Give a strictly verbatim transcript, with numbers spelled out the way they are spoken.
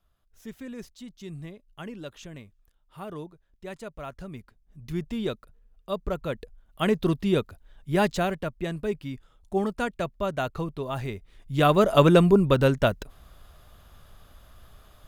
सिफिलीसची चिन्हे आणि लक्षणे हा रोग त्याच्या प्राथमिक, द्वितीयक, अप्रकट आणि तृतीयक या चार टप्प्यांपैकी कोणता टप्पा दाखवतो आहे यावर अवलंबून बदलतात.